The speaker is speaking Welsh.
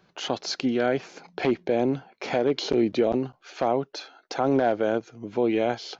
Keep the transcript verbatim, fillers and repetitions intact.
Trotskïaeth, peipen, cerrig llwydion, ffawt, tangnefedd, fwyell,